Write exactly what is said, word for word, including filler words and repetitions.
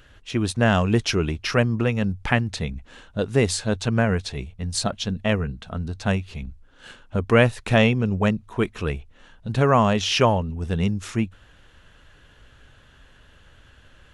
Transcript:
She was now literally trembling and panting at this her temerity in such an errant undertaking. Her breath came and went quickly, and her eyes shone with an infrequent